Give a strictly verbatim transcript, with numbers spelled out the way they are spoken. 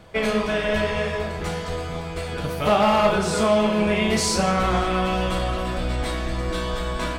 The Father's only Son.